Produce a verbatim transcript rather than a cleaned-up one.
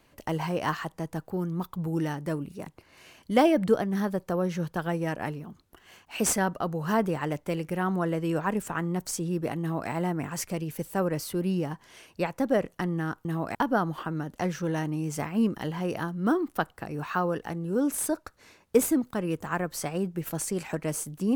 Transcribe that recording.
الهيئة حتى تكون مقبولة دوليا. لا يبدو أن هذا التوجه تغير اليوم. حساب أبو هادي على التليجرام، والذي يعرف عن نفسه بأنه إعلامي عسكري في الثورة السورية، يعتبر أنه أبا محمد الجولاني زعيم الهيئة من فك يحاول أن يلصق اسم قرية عرب سعيد بفصيل حراس الدين